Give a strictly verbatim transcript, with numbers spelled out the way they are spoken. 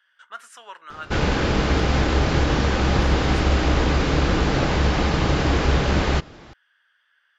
ما تتصور انه هذا